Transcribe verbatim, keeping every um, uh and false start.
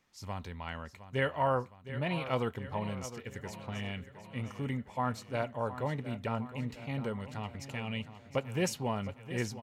Svante Myrick. There are many other components to Ithaca's plan, including parts that are going to be done in tandem with Tompkins County, but this one is